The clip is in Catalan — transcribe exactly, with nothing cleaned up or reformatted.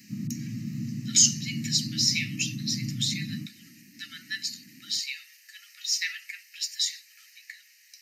Els subjectes passius en situació d'atur, demandants d'ocupació que no perceben cap prestació econòmica.